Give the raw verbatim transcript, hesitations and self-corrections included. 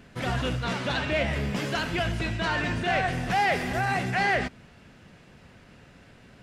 Скажет нам заметь, и забьется на лице. Эй, эй, эй!